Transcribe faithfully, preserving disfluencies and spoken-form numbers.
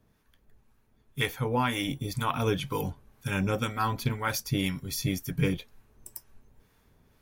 If Hawaii is not eligible, then another Mountain West team receives the bid.